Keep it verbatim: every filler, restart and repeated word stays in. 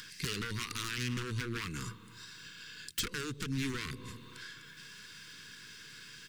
ke aloha ai no hawana, to open you up